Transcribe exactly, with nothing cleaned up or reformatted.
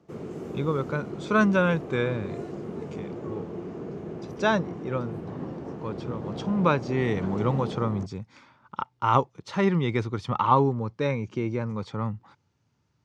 이거 약간 술 한잔 할 때 이렇게 뭐 짠 이런 것처럼 뭐 청바지 뭐 이런 것처럼 이제 아, 아우 차 이름 얘기해서 그렇지만 아우 뭐 땡 이렇게 얘기하는 것처럼